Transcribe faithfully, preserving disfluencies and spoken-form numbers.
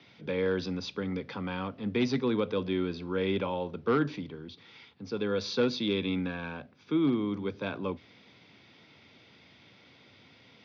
bears in the spring that come out. And basically what they'll do is raid all the bird feeders. And so they're associating that food with that location.